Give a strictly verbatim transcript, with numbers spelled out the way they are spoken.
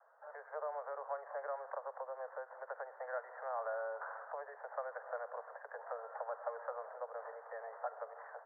Już wiadomo, że ruchu nic nie gramy, prawdopodobnie my też nic nie graliśmy, ale powiedzieliśmy sobie, że chcemy po prostu się piętnować cały sezon tym dobrym wynikiem i tak zrobiliśmy.